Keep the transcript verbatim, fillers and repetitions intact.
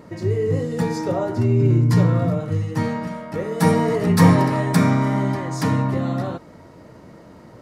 जिसका जी चाहे